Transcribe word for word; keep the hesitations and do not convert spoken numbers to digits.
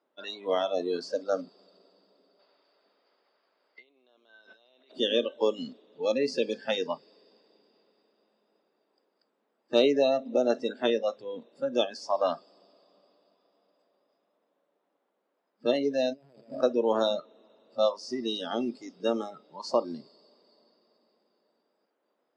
عليه وعلى آله وسلم إنما ذلك عرق وليس بالحيضة، فإذا أقبلت الحيضة فدع الصلاة، فإذا قدرها فاغسلي عنك الدم وصلي.